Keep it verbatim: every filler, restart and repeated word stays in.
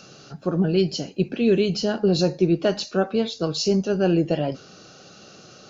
Formalitza i prioritza les activitats pròpies del centre de lideratge.